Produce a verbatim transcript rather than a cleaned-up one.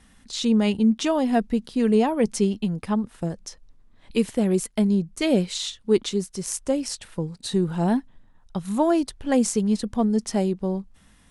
She may enjoy her peculiarity in comfort. If there is any dish which is distasteful to her, avoid placing it upon the table.